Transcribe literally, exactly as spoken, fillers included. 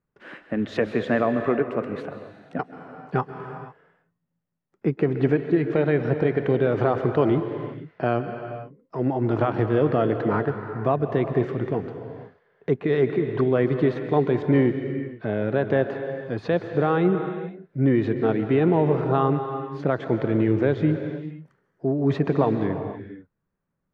En S E F is een heel ander product wat hier staat. Ja, ja. Ik, heb, ik werd even getriggerd door de vraag van Tony. Uh, om, om de vraag even heel duidelijk te maken. Wat betekent dit voor de klant? Ik, ik bedoel eventjes, de klant heeft nu uh, Red Hat uh, S E F draaien. Nu is het naar I B M overgegaan. Straks komt er een nieuwe versie. Hoe, hoe zit de klant nu?